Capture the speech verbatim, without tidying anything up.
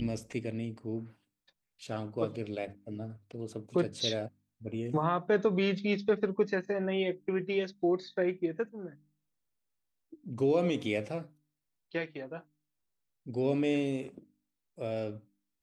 मस्ती करनी खूब, शाम को आके रिलैक्स करना, तो वो सब कुछ अच्छे कुछ रहा, बढ़िया। वहां पे तो बीच बीच पे फिर कुछ ऐसे नई एक्टिविटी या स्पोर्ट्स ट्राई किए थे तुमने? गोवा में किया था। क्या किया था? गोवा में